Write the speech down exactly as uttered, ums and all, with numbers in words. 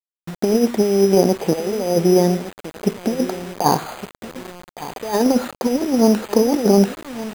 wie eine Quelle, wie ein Gebirgsbach, der einfach sprudelt und sprudelt und